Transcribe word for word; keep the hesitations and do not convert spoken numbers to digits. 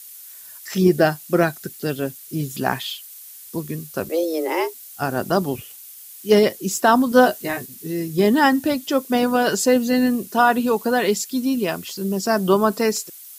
kıyıda bıraktıkları izler. Bugün tabii. Ve yine arada bul. Ya İstanbul'da yani yenen pek çok meyve sebzenin tarihi o kadar eski değil ya. İşte mesela domates